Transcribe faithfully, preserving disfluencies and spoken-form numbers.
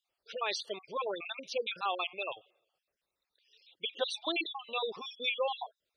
Christ from growing. Let me tell you how I know. Because we don't know who we are.